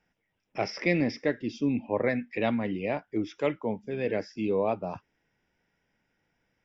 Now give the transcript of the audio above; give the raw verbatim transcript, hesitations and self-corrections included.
Azken eskakizun horren eramailea Euskal Konfederazioa da.